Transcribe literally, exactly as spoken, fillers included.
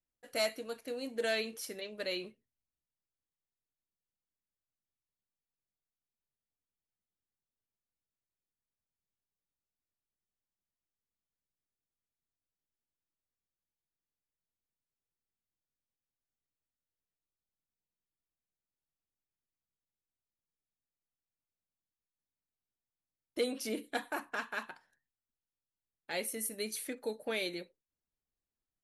Até tem uma que tem um hidrante, lembrei. Entendi. Aí você se identificou com ele.